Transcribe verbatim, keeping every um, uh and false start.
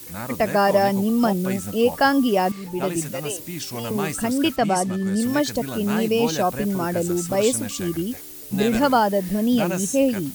ಆಟಗಾರ ನಿಮ್ಮನ್ನು ಏಕಾಂಗಿಯಾಗಿ ಬಿಡದಿದ್ದರೆ ನೀವು ಖಂಡಿತವಾಗಿ ನಿಮ್ಮಷ್ಟಕ್ಕೆ ನೀವೇ ಶಾಪಿಂಗ್ ಮಾಡಲು ಬಯಸುತ್ತೀರಿ. ದೃಢವಾದ ಧ್ವನಿಯಲ್ಲಿ ಹೇಳಿ.